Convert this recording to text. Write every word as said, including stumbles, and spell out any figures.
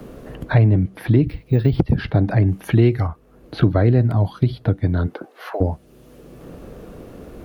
Einem Pfleggericht stand ein Pfleger, zuweilen auch Richter genannt, vor.